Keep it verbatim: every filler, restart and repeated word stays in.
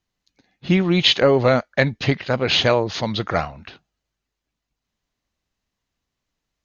He reached over and picked up a shell from the ground.